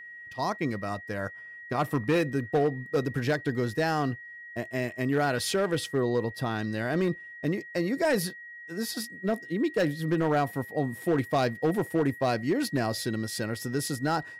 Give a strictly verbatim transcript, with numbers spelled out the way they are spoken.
talking about there. God forbid the bulb, uh, the projector goes down and, and you're out of service for a little time there. I mean, and you and you guys, this is nothing. You guys have been around for forty-five over forty-five years now, Cinema Center. So this is not